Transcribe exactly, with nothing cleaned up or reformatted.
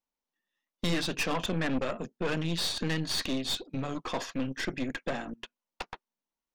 He is a charter member of Bernie Senensky's Moe Koffman tribute band.